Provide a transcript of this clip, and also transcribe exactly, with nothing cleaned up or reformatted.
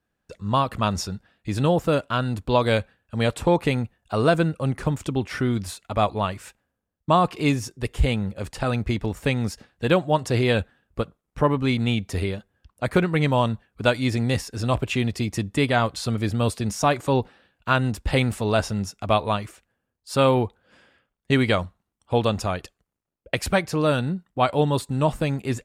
Mark Manson. He's an author and blogger, and we are talking eleven uncomfortable truths about life. Mark is the king of telling people things they don't want to hear, but probably need to hear. I couldn't bring him on without using this as an opportunity to dig out some of his most insightful and painful lessons about life. So, here we go. Hold on tight. Expect to learn why almost nothing is